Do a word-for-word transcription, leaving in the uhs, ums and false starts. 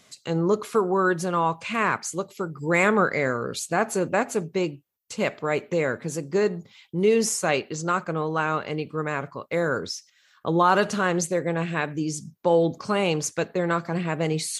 and look for words in all caps, look for grammar errors. That's a, that's a big tip right there, because a good news site is not going to allow any grammatical errors. A lot of times they're going to have these bold claims, but they're not going to have any